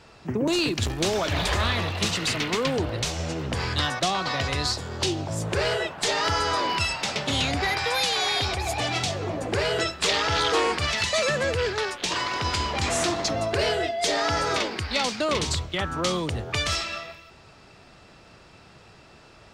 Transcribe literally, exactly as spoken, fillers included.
Dweebs, whoa, I've been trying to teach him some rude. Not dog, that is. He's Rude Joe and the Dweebs. Rude Joe. Such a rude Joe. Yo, dudes, get rude.